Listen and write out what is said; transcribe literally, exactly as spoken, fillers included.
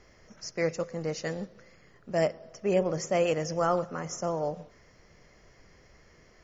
spiritual condition, but to be able to say it as well with my soul.